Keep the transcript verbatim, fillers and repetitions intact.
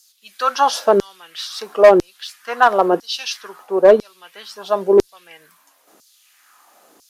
I tots els fenòmens ciclònics tenen la mateixa estructura i el mateix desenvolupament.